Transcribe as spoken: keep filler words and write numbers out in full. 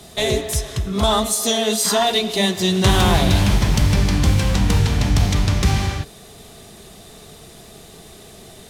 It's monsters hiding, can't deny.